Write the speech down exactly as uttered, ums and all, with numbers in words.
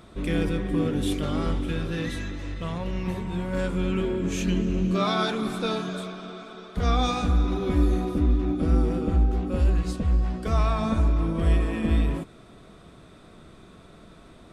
Together put a stop to this long revolution. God with us, God with us, God with